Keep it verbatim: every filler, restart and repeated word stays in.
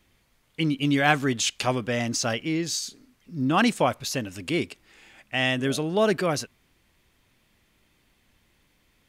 in in your average cover band, say, is ninety-five percent of the gig. And there's a lot of guys that